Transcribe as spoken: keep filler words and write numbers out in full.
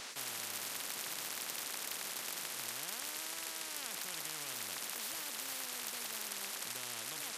Что региональная? Жадная Ольга Яна. Да, ну